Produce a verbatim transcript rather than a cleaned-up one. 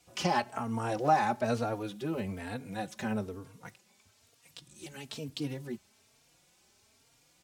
cat on my lap as I was doing that, and that's kind of the, like, you know, I can't get every